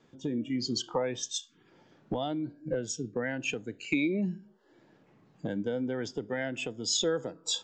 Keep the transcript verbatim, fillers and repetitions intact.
In Jesus Christ, one as the branch of the king, and then there is the branch of the servant.